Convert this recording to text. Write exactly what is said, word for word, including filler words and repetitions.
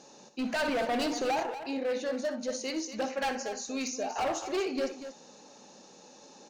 Itàlia peninsular i regions adjacents de França, Suïssa, Àustria i Eslovènia.